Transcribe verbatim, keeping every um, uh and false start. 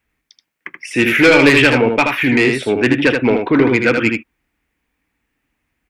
Ces fleurs légèrement parfumées sont délicatement colorées d'abricot.